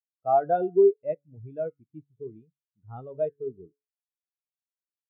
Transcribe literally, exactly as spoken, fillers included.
কাৰডাল গৈ এক মহিলাৰ পিঠি চুঁচৰি ঘাঁ লগাই থৈ গ'ল।